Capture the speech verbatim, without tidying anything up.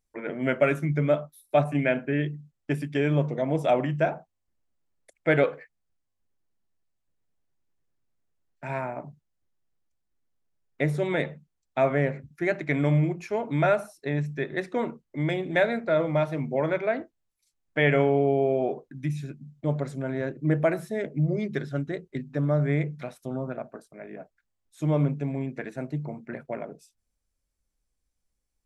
Me parece un tema fascinante que si quieres lo tocamos ahorita, pero... Ah, eso me... A ver, fíjate que no mucho, más, este, es con... Me, me ha adentrado más en Borderline, pero dice, no, personalidad. Me parece muy interesante el tema de trastorno de la personalidad. Sumamente muy interesante y complejo a la vez.